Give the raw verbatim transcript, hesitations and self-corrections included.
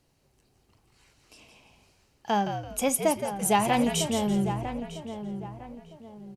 Um, cesta k zahraničnému